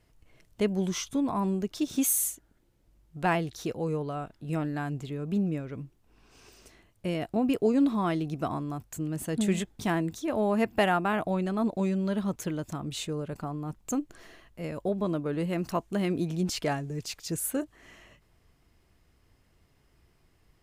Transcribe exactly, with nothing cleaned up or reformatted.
de buluştuğun andaki his belki o yola yönlendiriyor, bilmiyorum. Ee, ama bir oyun hali gibi anlattın mesela Hı. çocukken ki o hep beraber oynanan oyunları hatırlatan bir şey olarak anlattın. Ee, o bana böyle hem tatlı hem ilginç geldi açıkçası.